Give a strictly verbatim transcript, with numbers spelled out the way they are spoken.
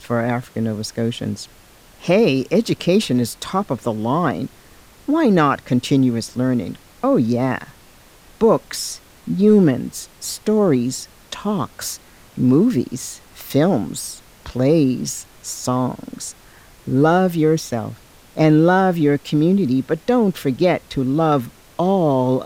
for African Nova Scotians. Hey, education is top of the line. Why not continuous learning? Oh yeah. Books, humans, stories, talks, movies, films, plays, songs. Love yourself and love your community, but don't forget to love all